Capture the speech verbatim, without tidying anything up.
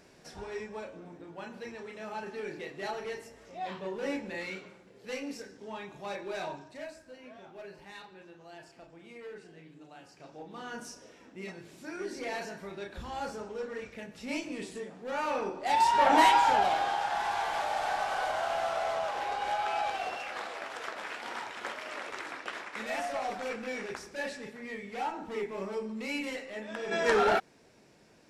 We, what, the one thing that we know how to do is get delegates, and believe me, things are going quite well. Just think of what has happened in the last couple of years and even the last couple of months. The enthusiasm for the cause of liberty continues to grow exponentially. And that's all good news, especially for you young people who need it and live it.